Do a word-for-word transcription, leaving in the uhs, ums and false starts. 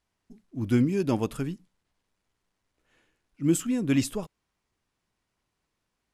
ou de mieux dans votre vie? Je me souviens de l'histoire